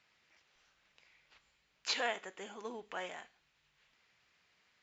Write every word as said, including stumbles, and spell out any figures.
че это ты глупая